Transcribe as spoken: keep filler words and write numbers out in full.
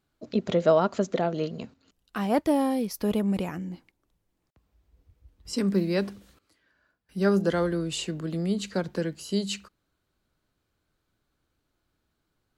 и привела к выздоровлению. А это история Марианны. Всем привет! Я выздоравливающая булимичка, орторексичка.